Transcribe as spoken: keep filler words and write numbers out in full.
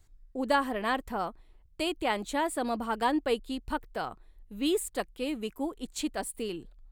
उदाहरणार्थ, ते त्यांच्या समभागांपैकी फक्त वीस टक्के विकू इच्छित असतील.